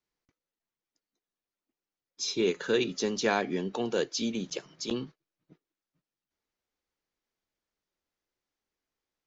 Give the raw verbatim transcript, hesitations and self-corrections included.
且可以增加员工的激励奖金。